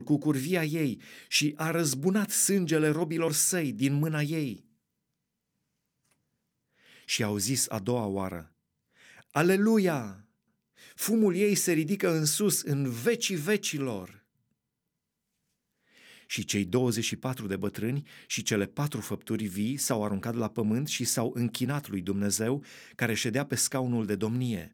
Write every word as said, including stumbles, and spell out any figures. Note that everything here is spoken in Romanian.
cu curvia ei și a răzbunat sângele robilor săi din mâna ei. Și au zis a doua oară: Aleluia! Fumul ei se ridică în sus în vecii vecilor. Și cei douăzeci și patru de bătrâni și cele patru făpturi vii s-au aruncat la pământ și s-au închinat lui Dumnezeu care ședea pe scaunul de domnie